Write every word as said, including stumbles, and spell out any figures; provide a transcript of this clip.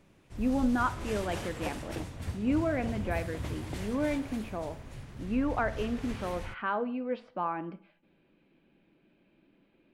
You will not feel like you're gambling. You are in the driver's seat. You are in control. You are in control of how you respond